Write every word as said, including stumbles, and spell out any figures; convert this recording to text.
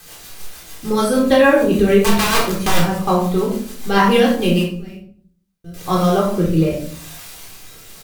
মজুমদাৰৰ ভিতৰি ভিতৰি উঠি অহা খংটো বাহিৰত নেদেখুৱাই অনলক সুধিলে